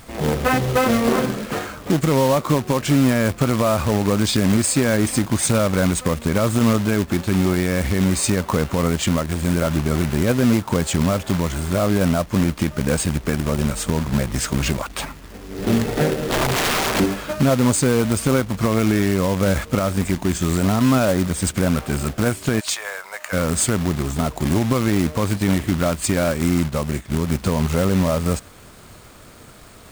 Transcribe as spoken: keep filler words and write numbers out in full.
Upravo ovako počinje prva ovogodišnja emisija iz ciklusa Vreme sporta i razonode. U pitanju je emisija koja je porodični magazin Radio Beograda jedan i koja će u martu, Bože zdravlja, napuniti pedeset pet godina svog medijskog života. Nadamo se da ste lepo proveli ove praznike koji su za nama i da se spremate za predstojeće. Neka sve bude u znaku ljubavi, pozitivnih vibracija i dobrih ljudi. To vam želimo, a za